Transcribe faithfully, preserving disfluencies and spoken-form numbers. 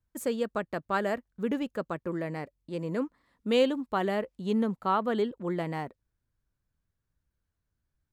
செய்யப்பட்ட பலர் விடுவிக்கப்பட்டுள்ளனர், எனினும் மேலும் பலர் இன்னும் காவலில் உள்ளனர்.